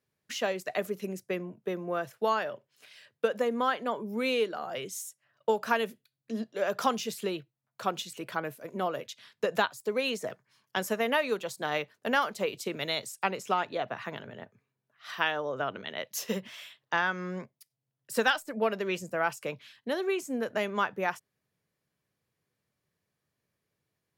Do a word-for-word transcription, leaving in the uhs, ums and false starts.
shows that everything's been been worthwhile, but they might not realise or kind of uh, consciously consciously kind of acknowledge that that's the reason. And so they know you'll just know. They know it'll take you two minutes, and it's like, yeah, but hang on a minute, hold on a minute. um, so that's the, one of the reasons they're asking. Another reason that they might be asking